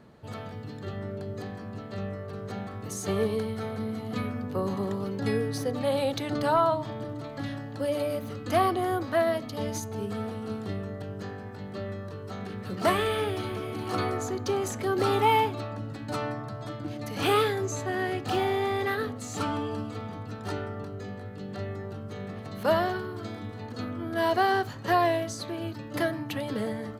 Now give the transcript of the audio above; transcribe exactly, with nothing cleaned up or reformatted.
The simple news that nature told with tender majesty. Her messages committed to hands I cannot see. For love of her sweet countrymen,